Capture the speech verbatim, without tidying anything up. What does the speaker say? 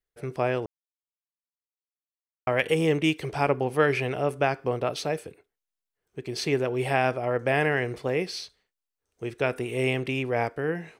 file our A M D compatible version of Backbone.Siphon. We can see that we have our banner in place. We've got the A M D wrapper.